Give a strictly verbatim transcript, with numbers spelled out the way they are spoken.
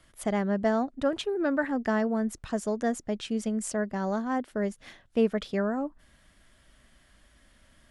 said Amabel. "Don't you remember how Guy once puzzled us by choosing Sir Galahad for his favorite hero?"